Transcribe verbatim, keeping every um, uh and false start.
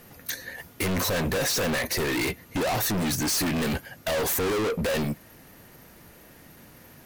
In clandestine activity, he often used the pseudonym Alfredo Ben